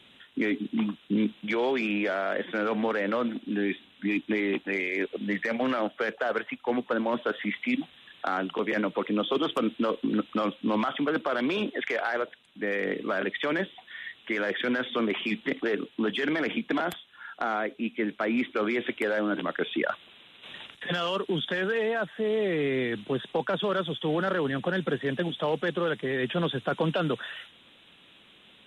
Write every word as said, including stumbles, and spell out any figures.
yo y uh, el senador Moreno le, le, le, le demos una oferta a ver si cómo podemos asistir al gobierno, porque nosotros, no, no, lo más importante para mí es que hay las, de, las elecciones, que las elecciones son legítimas, legítimas uh, y que el país todavía se queda en una democracia. Senador, usted eh, hace pues pocas horas sostuvo una reunión con el presidente Gustavo Petro, de la que de hecho nos está contando.